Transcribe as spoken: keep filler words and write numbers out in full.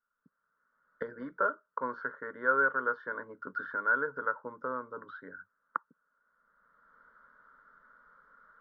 Edita Consejería de Relaciones Institucionales de la Junta de Andalucía.